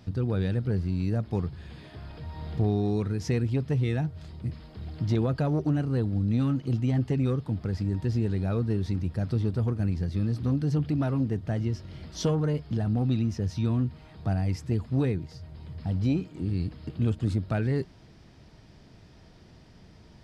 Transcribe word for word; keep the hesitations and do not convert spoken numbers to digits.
El Guaviare, presidida por, por Sergio Tejeda, llevó a cabo una reunión el día anterior con presidentes y delegados de los sindicatos y otras organizaciones donde se ultimaron detalles sobre la movilización para este jueves. Allí eh, los principales